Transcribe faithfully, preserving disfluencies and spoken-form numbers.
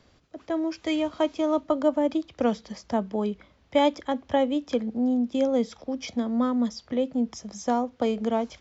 Потому что я хотела поговорить просто с тобой. Пять отправитель, не делай скучно, мама сплетница в зал поиграть.